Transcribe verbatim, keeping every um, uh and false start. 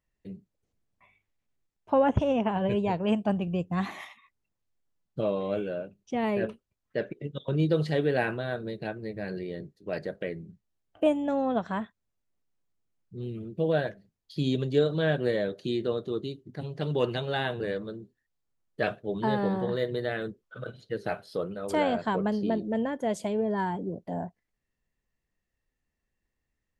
เพราะว่าเท่ค่ะเลยอยากเล่นตอนเด็กๆนะอ๋อเหรอใช่แต่แต่เปียโนนี่ต้องใช้เวลามากไหมครับในการเรียนกว่าจะเป็นเปียโนเหรอคะอืมเพราะว่าคีย์มันเยอะมากเลยอะคีย์ตัวตัวที่ทั้งทั้งบนทั้งล่างเลยมันจากผมเอ่เนี่ยผมคงอเล่นไม่ได้มันจะสับสนเอาเวใช่ลาค่ะมันกดคีย์มันมันน่าจะใช้เวลาอยู่แต่